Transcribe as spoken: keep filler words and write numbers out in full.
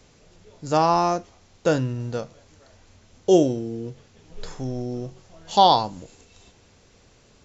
that and all to harm